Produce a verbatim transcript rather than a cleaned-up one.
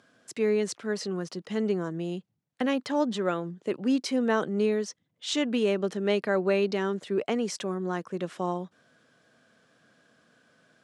experienced person was depending on me, and I told Jerome that we two mountaineers should be able to make our way down through any storm likely to fall.